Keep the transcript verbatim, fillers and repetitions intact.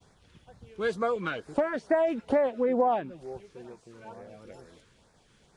Where's Motormouth? First aid kit we want.